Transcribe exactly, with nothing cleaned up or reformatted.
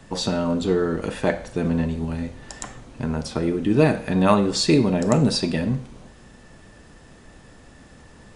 sounds or affect them in any way. And that's how you would do that. And now you'll see when I run this again,